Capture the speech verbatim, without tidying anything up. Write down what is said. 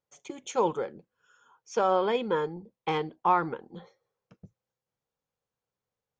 two children, Soleiman and Arman.